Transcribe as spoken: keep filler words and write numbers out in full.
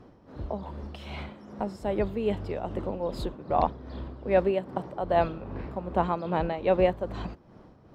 Och alltså så här, jag vet ju att det kommer gå superbra. Och jag vet att Adem kommer ta hand om henne. Jag vet att han